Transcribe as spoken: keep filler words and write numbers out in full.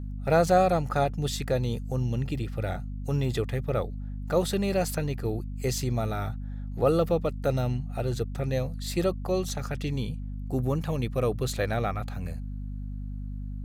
राजा रामघाट मूशिकानि उनमोनगिरिफोरा उननि जौथाइफोराव गावसोरनि राजथावनिखौ एझिमाला, वलभपट्टनम आरो जोबथारनायाव चिरक्कल साखाथिनि गुबुन थावनिफोराव बोस्लायना लाना थाङो।